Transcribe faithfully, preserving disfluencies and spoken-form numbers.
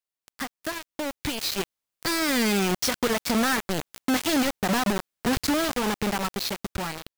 hasa upishi. Mm, chakula cha nazi. Na hii ndio sababu watu wengi wanapenda mapishi ya pwani.